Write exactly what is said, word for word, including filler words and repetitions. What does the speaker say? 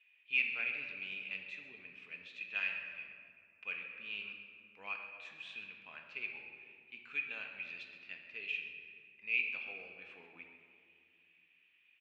He invited me and two women friends to dine with him, but it being brought too soon upon table, he could not resist the temptation, and ate the whole before we